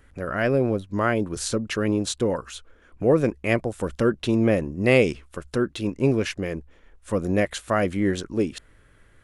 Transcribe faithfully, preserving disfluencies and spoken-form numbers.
Their island was mined with subterranean stores, more than ample for thirteen men, nay, for thirteen Englishmen, for the next five years at least.